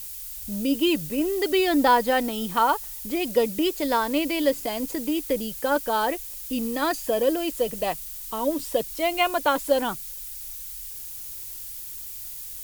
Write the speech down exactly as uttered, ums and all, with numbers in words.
मिगी बिंद बी अंदाजा नेईं हा जे गड्डी चलाने दे लसैंस दी तरीकाकार इन्ना सरल होई सकदा ऐ। अऊं सच्चैं गै मतासर आं!